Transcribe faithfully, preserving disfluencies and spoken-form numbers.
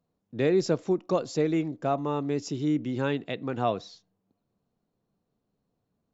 there is a food court selling Kamameshi behind Edmond's house